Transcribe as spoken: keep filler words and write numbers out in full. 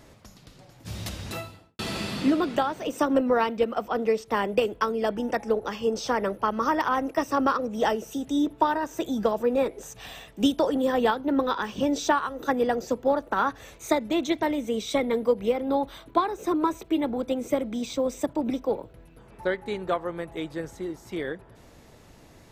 Lumagda sa isang Memorandum of Understanding ang labintatlong ahensya ng pamahalaan kasama ang D I C T para sa e-governance. Dito inihayag ng mga ahensya ang kanilang suporta sa digitalization ng gobyerno para sa mas pinabuting serbisyo sa publiko. thirteen government agencies here